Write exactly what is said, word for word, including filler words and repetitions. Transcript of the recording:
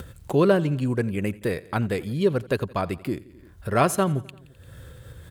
கோலாலிங்கியுடன் இணைத்த அந்த ஈய வர்த்தகப் பாதைக்கு இராசாமுக்கி